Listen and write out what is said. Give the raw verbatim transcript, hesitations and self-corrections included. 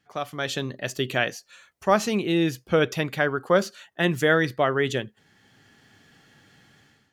CloudFormation S D Ks. Pricing is per ten K request and varies by region.